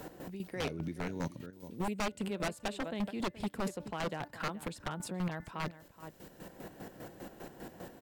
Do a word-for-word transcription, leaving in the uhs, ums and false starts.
It'd be great. That would be very welcome. Very welcome. We'd like to give a special thank you to Pico Supply dot com for sponsoring our pod.